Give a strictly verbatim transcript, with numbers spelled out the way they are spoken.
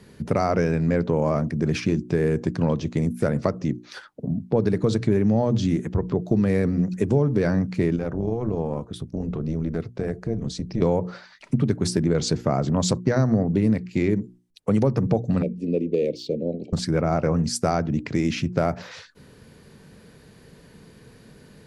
entrare nel merito anche delle scelte tecnologiche iniziali. Infatti un po' delle cose che vedremo oggi è proprio come evolve anche il ruolo a questo punto di un leader tech, di un C T O, in tutte queste diverse fasi, no? Sappiamo bene che ogni volta è un po' come un'azienda diversa, no? Considerare ogni stadio di crescita